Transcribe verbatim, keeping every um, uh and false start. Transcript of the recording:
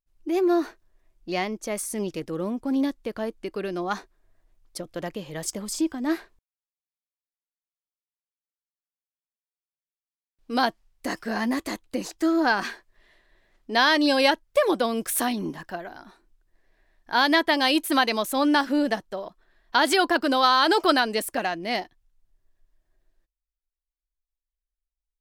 でもやんちゃしすぎて泥んこになって帰ってくるのはちょっとだけ減らしてほしいかな。まったくあなたって人は何をやってもどんくさいんだから。あなたがいつまでもそんな風だと恥をかくのはあの子なんですからね。